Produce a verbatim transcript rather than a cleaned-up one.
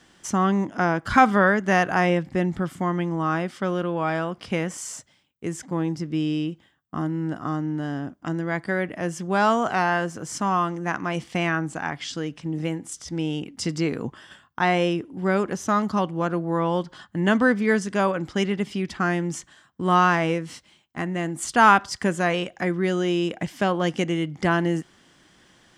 song uh, cover that I have been performing live for a little while, Kiss, is going to be on on the on the record, as well as a song that my fans actually convinced me to do. I wrote a song called What a World a number of years ago and played it a few times live and then stopped because I, I really, I felt like it had done,